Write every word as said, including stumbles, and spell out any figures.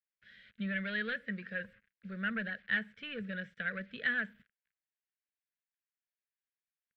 You're going to really listen because remember that S T is going to start with the S.